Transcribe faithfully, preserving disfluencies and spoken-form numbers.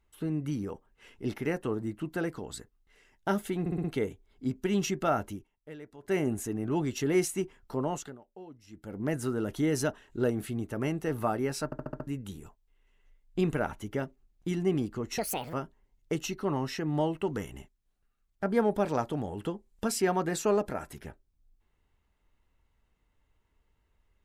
in Dio, il creatore di tutte le cose, affinché i principati e le potenze nei luoghi celesti conoscano oggi per mezzo della Chiesa la infinitamente varia sapienza di Dio. In pratica, il nemico ci osserva e ci conosce molto bene. Abbiamo parlato molto, passiamo adesso alla pratica.